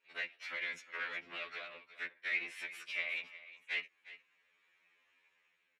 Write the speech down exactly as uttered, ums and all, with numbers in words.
Like Twitter's bird logo for thirty-six K.